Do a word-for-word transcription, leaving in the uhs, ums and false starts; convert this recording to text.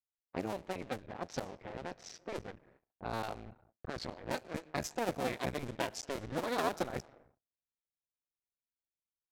I don't think that that's okay. That's stupid. Um, personally, that, aesthetically, I think that that's stupid. You're like, oh, that's a nice